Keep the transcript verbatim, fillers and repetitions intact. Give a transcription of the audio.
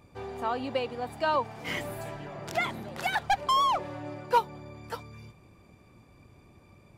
It's all you, baby. Let's go. Yes! Yes! Yes! Go! Go!